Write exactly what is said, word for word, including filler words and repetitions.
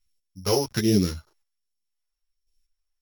doutrina